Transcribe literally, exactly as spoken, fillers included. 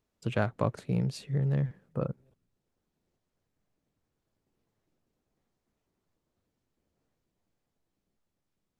the Jackbox games here and there, but